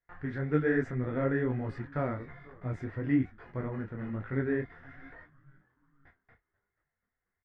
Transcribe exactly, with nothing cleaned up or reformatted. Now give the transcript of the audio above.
پیژندل سندرغاړی او موسیقار آصف علي خپرونې ته مېلمه کړی دی.